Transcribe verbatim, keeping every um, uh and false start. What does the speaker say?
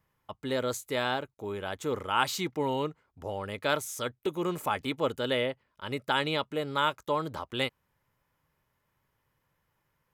आपल्या रस्त्यार कोयराच्यो राशी पळोवन भोंवडेकार सट्ट करून फाटीं परतले आनी ताणीं आपलें नाक तोंड धांपलें.